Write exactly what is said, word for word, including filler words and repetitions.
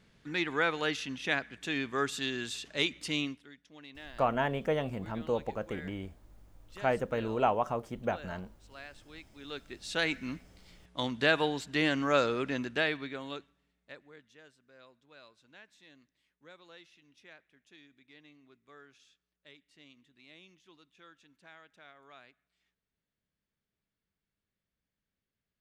Me to Revelation chapter two verses eighteen through twenty-nine ก่อนหน้านี้ก็ยังเห็นทำตัวปกติดีใครจะไปรู้ล่ะว่าเขาคิดแบบนั้น Last week we looked at Satan on Devil's Den Road and today we're going to look at where Jezebel dwells and that's in Revelation chapter two beginning with verse eighteen to the angel of the church in Thyatira write